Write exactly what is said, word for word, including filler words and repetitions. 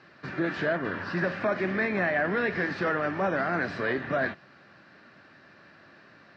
Bitch ever. She's a fucking Ming hag. I really couldn't show her to my mother, honestly, but...